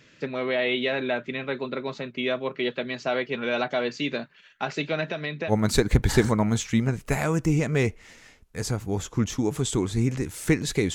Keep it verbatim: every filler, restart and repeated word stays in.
se mueve a ella, la tienen recontra consentida porque ella también sabe quién le da la cabecita. Así que honestamente... Hvor man selv kan bestemme, hvornår man streamer. Der er jo det her med altså vores kulturforståelse, hele det fællesskabs